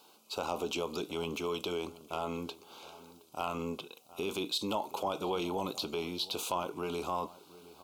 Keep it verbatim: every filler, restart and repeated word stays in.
to have a job that you enjoy doing, and and if it's not quite the way you want it to be, is to fight really hard